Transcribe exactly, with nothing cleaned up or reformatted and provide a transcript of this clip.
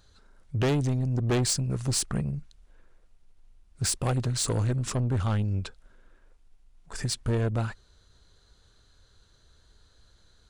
bathing in the basin of the spring. The spider saw him from behind, with his bare back.